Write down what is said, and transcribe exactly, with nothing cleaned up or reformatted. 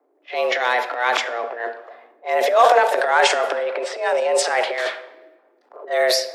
chain drive garage door opener. And if you open up the garage door opener, you can see on the inside here, there's